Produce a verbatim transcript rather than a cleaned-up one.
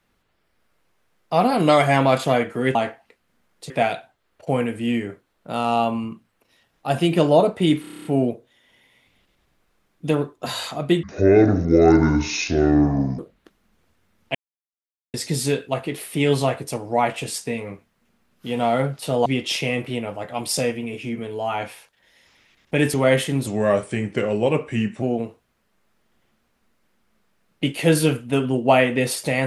I don't know how much I agree like to that point of view. Um, I think a lot of people, the a big part of why they're so is because it like it feels like it's a righteous thing, you know, to like, be a champion of like I'm saving a human life. But it's situations where I think that a lot of people, because of the, the way their stance